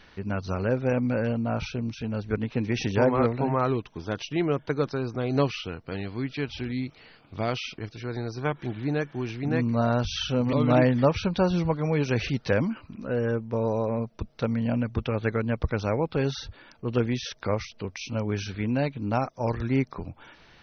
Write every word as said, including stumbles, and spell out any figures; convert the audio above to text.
nad zalewem naszym, czyli nad zbiornikiem dwieście działek budowlanych. Pomalutku. Zacznijmy od tego, co jest najnowsze, panie wójcie, czyli wasz, jak to się ładnie nazywa, pingwinek, łyżwinek? Naszym Olnik. najnowszym, teraz już mogę mówić, że hitem, bo to minione półtora tygodnia pokazało, to jest lodowisko sztuczne Łyżwinek na Orliku.